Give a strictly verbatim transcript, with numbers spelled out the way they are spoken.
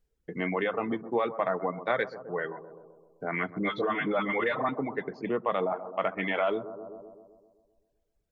memoria RAM virtual para aguantar ese juego. O sea, no es, no es solamente, la memoria RAM como que te sirve para, la, para generar